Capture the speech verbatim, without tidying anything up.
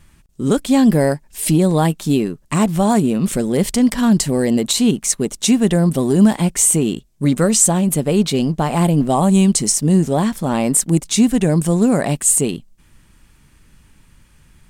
Look younger, feel like you. Add volume for lift and contour in the cheeks with Juvederm Voluma X C. Reverse signs of aging by adding volume to smooth laugh lines with Juvederm Volure X C.